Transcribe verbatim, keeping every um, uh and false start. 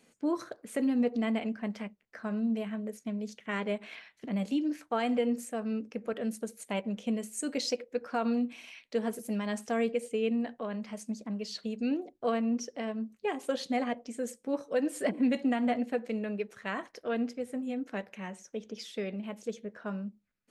Buch sind wir miteinander in Kontakt gekommen. Wir haben das nämlich gerade von einer lieben Freundin zum Geburt unseres zweiten Kindes zugeschickt bekommen. Du hast es in meiner Story gesehen und hast mich angeschrieben. Und ähm, ja, so schnell hat dieses Buch uns äh, miteinander in Verbindung gebracht. Und wir sind hier im Podcast. Richtig schön. Herzlich willkommen.